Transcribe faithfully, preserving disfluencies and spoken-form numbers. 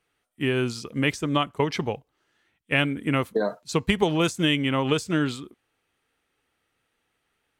is makes them not coachable. And, you know, if, yeah. so people listening, you know, listeners